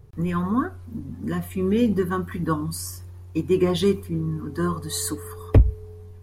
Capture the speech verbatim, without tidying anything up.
Néanmoins, la fumée devint plus dense et dégageait une odeur de soufre.